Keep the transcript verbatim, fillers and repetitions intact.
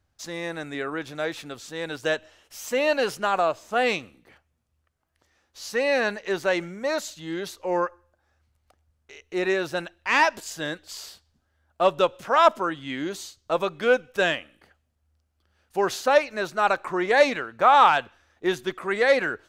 sin and the origination of sin is that sin is not a thing. Sin is a misuse, or it is an absence of the proper use of a good thing. For Satan is not a creator. God is the creator.